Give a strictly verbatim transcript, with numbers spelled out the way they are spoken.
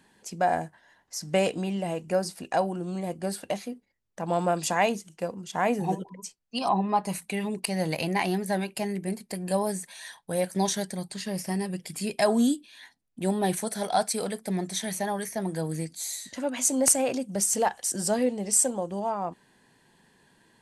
انت بقى سباق مين اللي هيتجوز في الاول ومين اللي هيتجوز في الاخر. طب ماما مش عايزه اتجوز، مش عايزه هم دلوقتي. بصي هم تفكيرهم كده، لان ايام زمان كان البنت بتتجوز وهي اتناشر تلتاشر سنه بالكتير قوي، يوم ما يفوتها القطر يقولك تمنتاشر سنه ولسه ما اتجوزتش. مش عارفه، بحس الناس عقلت، بس لا، الظاهر ان لسه الموضوع